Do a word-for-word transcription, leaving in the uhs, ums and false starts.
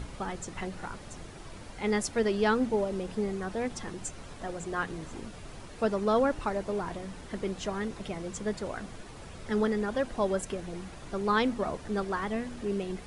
applied to Pencroft. And as for the young boy making another attempt, that was not easy, for the lower part of the ladder had been drawn again into the door, and when another pull was given, the line broke and the ladder remained